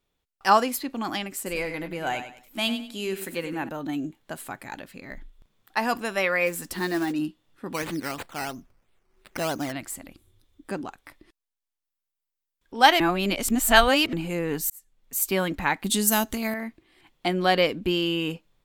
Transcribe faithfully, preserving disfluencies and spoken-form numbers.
All these people in Atlantic City are going to be like, thank you for getting that building the fuck out of here. I hope that they raise a ton of money for Boys and Girls Club. Go Atlantic City. Good luck. Let it, knowing it's Miss Ellie who's stealing packages out there, and let it be